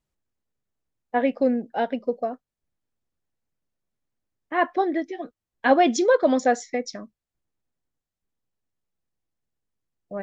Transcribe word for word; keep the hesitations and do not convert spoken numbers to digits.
Haricots, haricots quoi? Ah, pommes de terre. Ah ouais, dis-moi comment ça se fait, tiens.